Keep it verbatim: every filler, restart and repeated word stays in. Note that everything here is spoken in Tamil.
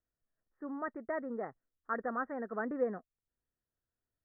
சும்மா திட்டாதீங்க. அடுத்த மாசம் எனக்கு வண்டி வேணும்.